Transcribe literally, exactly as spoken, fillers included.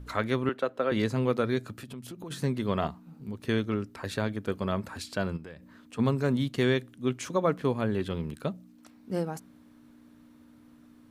가계부를 짰다가 예상과 다르게 급히 좀 쓸 곳이 생기거나 뭐 계획을 다시 하게 되거나 하면 다시 짜는데 조만간 이 계획을 추가 발표할 예정입니까? 네, 맞습니다.